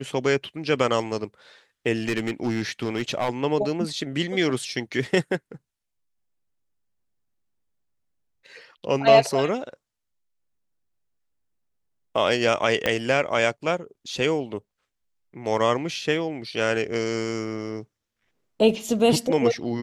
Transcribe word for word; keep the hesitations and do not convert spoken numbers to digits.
sobaya tutunca ben anladım. Ellerimin uyuştuğunu hiç anlamadığımız için bilmiyoruz çünkü. Ondan Ayaklar. sonra ay, ya, ay- eller ayaklar şey oldu. Morarmış şey olmuş yani eee, Eksi beşte tutmamış.